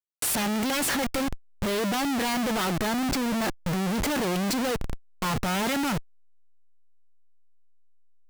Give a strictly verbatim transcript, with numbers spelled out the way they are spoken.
Sunglass ഹട്ടിൽ Ray-Ban brand വാഗ്ദാനം ചെയ്യുന്ന വിവിധ റേഞ്ചുകൾ അപാരമാണ്.